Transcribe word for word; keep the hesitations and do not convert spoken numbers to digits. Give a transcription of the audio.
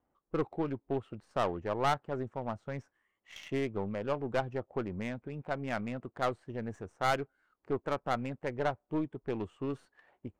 Procure o posto de saúde. É lá que as informações chegam, o melhor lugar de acolhimento e encaminhamento caso seja necessário, porque o tratamento é gratuito pelo SUS e